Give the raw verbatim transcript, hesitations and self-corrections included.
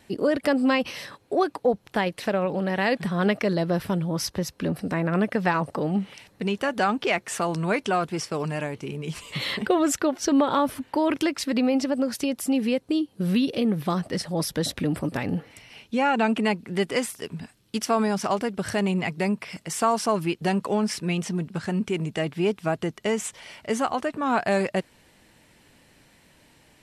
Die oorkant my ook op tyd vir haar onderhoud, Hanneke Libbe van Hospice Bloemfontein. Hanneke, welkom. Benita, dankie. Ek sal nooit laat wees vir onderhoud hier nie. Kom ons kop sommer af kortliks vir die mense wat nog steeds nie weet nie, wie en wat is Hospice Bloemfontein? Ja, dankie. Ek, dit is iets waarmee ons altyd begin en ek dink sal sal dink ons mense moet begin teen die tyd weet wat dit is. Is daar altyd maar 'n uh,